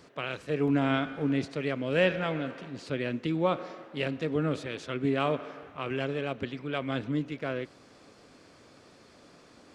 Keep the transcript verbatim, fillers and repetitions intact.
para hacer una, una historia moderna, una historia antigua, y antes, bueno, se os ha olvidado hablar de la película más mítica de